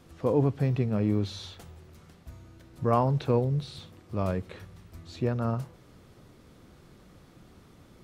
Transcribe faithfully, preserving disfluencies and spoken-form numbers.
For overpainting I use brown tones like sienna,